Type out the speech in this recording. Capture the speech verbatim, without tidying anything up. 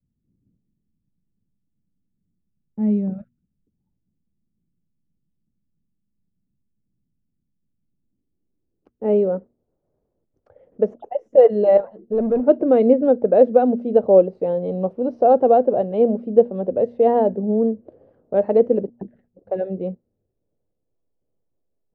أيوه. ايوه، بس بحس ال... لما بنحط مايونيز ما بتبقاش بقى مفيدة خالص، يعني المفروض السلطة بقى تبقى ان هي مفيدة، فما تبقاش فيها دهون ولا الحاجات اللي بتتحط الكلام دي.